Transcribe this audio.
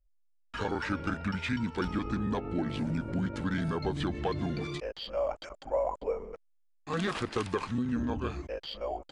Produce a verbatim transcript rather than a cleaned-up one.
Хорошее приключение пойдет им на пользу, у них будет время обо всем подумать. А я хоть отдохну немного.